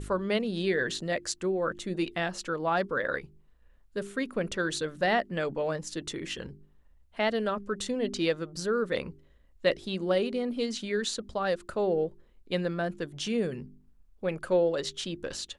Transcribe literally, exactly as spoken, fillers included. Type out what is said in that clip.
for many years next door to the Astor Library. The frequenters of that noble institution had an opportunity of observing that he laid in his year's supply of coal in the month of June, when coal is cheapest.